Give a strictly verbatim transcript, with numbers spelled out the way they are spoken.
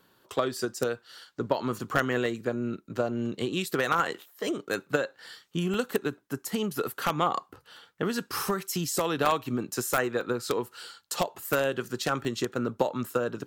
closer to the bottom of the Premier League than than it used to be. And I think that, that you look at the, the teams that have come up, there is a pretty solid argument to say that the sort of top third of the Championship and the bottom third of the